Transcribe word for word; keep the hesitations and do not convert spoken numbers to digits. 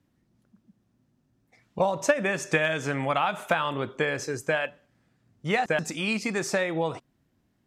Well, I'll say this, Des, and what I've found with this is that, yes, it's easy to say, well,